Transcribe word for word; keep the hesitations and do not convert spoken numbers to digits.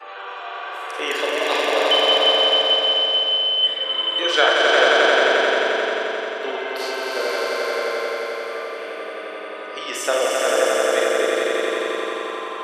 في خط أحمر يرجع ضد هي السبب